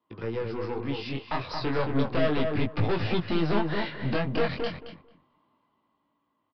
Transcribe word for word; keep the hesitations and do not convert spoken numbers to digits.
Débrayage aujourd'hui chez ArcelorMittal et puis profitez-en d'un G A R C